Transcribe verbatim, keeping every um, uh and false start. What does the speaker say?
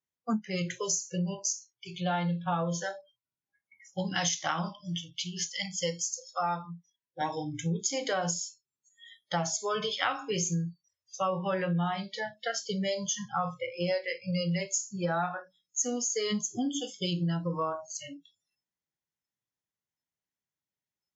Und Petrus benutzt die kleine Pause, um erstaunt und zutiefst entsetzt zu fragen, warum tut sie das? Das wollte ich auch wissen. Frau Holle meinte, dass die Menschen auf der Erde in den letzten Jahren zusehends unzufriedener geworden sind.